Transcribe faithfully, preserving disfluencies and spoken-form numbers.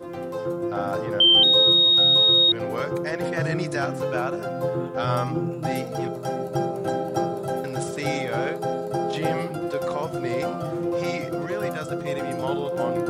uh, you know, going to work. And if you had any doubts about it, um, the you know, and the C E O, Jim Duchovny, he really does appear to be modelled on